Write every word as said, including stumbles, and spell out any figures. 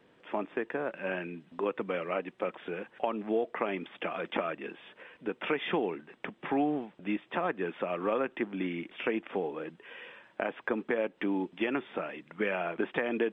Fonseca and Gotabaya Rajapaksa on war crimes charges. The threshold to prove these charges are relatively straightforward as compared to genocide, where the standard